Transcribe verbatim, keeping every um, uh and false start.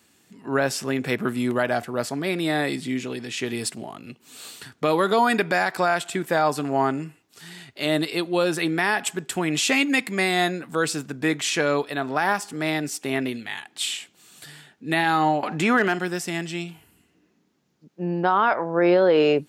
wrestling pay-per-view right after WrestleMania is usually the shittiest one. But we're going to Backlash two thousand one, and it was a match between Shane McMahon versus The Big Show in a last man standing match. Now, do you remember this, Angie? Not really,